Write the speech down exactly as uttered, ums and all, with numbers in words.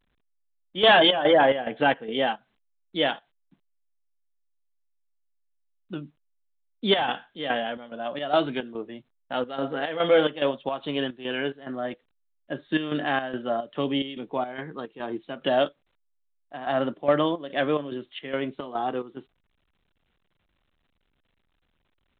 Yeah, yeah, yeah, yeah, exactly. Yeah. Yeah. The, yeah, yeah, yeah, I remember that. Yeah, that was a good movie. That was, that was I remember like I was watching it in theaters and like as soon as uh Toby Maguire like yeah, he stepped out uh, out of the portal, like everyone was just cheering so loud. It was just